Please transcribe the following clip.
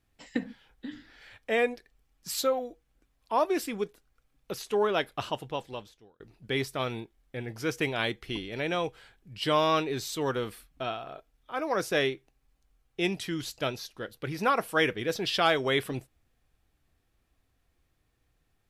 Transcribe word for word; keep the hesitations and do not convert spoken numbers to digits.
And so obviously with a story like A Hufflepuff Love Story based on an existing I P, and I know John is sort of, uh, I don't want to say into stunt scripts, but he's not afraid of it. He doesn't shy away from